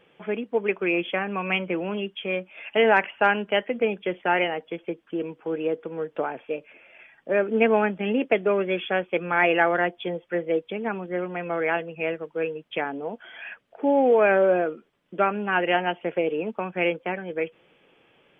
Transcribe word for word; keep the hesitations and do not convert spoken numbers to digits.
oferi publicului ieșea în momente unice, relaxante, atât de necesare în aceste timpuri tumultoase. Ne vom întâlni pe douăzeci și șase mai la ora cincisprezece la Muzeul Memorial Mihail Gogolnicianu cu doamna Adriana Seferin, conferențiar universitar